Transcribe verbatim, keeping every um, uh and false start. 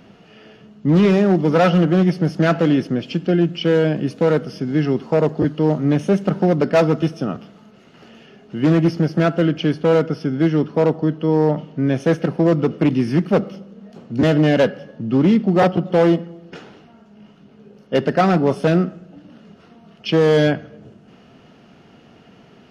Ние от ВЪЗРАЖДАНЕ винаги сме смятали и сме считали, че историята се движи от хора, които не се страхуват да казват истината. Винаги сме смятали, че историята се движи от хора, които не се страхуват да предизвикват дневния ред, дори и когато той е така нагласен, че